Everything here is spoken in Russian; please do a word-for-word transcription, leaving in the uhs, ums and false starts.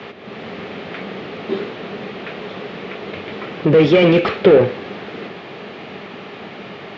Да я никто.